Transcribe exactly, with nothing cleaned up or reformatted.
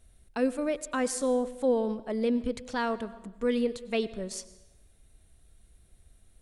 Over it I saw form a limpid cloud of the brilliant vapours.